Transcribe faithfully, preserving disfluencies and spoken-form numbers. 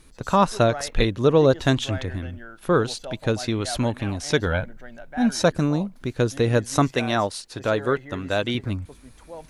The Cossacks paid little attention to him, first because he was smoking a cigarette, and secondly because they had something else to divert them that evening.